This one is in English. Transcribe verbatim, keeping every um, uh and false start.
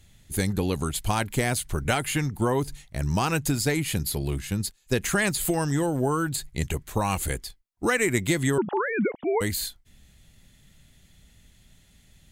Thing delivers podcast production, growth, and monetization solutions that transform your words into profit. Ready to give your voice?